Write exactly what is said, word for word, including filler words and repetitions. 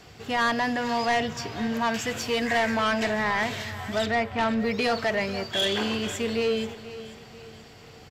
कि आनंद मोबाइल हमसे छीन रहा है, मांग रहा है, बोल रहा है कि हम वीडियो करेंगे, तो इसीलिए